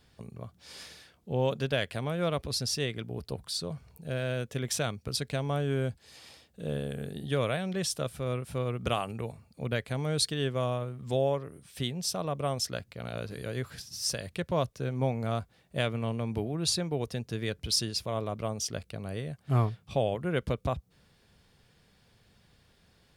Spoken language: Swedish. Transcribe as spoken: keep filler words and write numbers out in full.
Va? Och det där kan man göra på sin segelbåt också. Eh, till exempel så kan man ju eh, göra en lista för, för brand då. Och där kan man ju skriva var finns alla brandsläckarna. Jag är säker på att många, även om de bor i sin båt, inte vet precis var alla brandsläckarna är. Ja. Har du det på ett papper?